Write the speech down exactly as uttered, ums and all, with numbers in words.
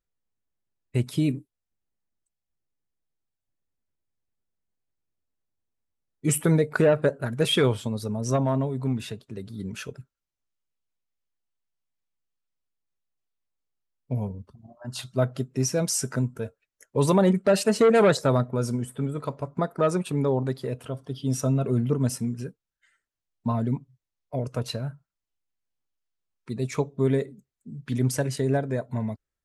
Peki üstümdeki kıyafetler de şey olsun o zaman. Zamana uygun bir şekilde giyinmiş olayım. Oo, tamamen çıplak gittiysem sıkıntı. O zaman ilk başta şeyle başlamak lazım. Üstümüzü kapatmak lazım. Şimdi oradaki etraftaki insanlar öldürmesin bizi. Malum orta çağ. Bir de çok böyle bilimsel şeyler de yapmamak